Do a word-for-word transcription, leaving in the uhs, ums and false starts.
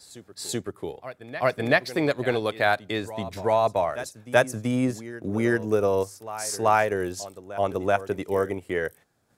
Super cool. Super cool. All right, the next, All right, the next thing that we're going to look at is the drawbars. That's, That's these weird, weird little sliders, sliders on the left, on the left of the organ here.